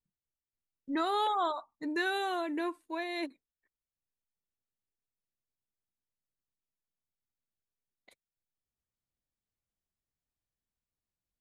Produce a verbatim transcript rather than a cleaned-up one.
No, no, no fue.